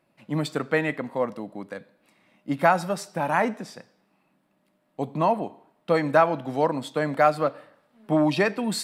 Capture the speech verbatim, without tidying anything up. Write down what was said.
Имаш търпение към хората около теб. И казва, старайте се. Отново, той им дава отговорност. Той им казва, положете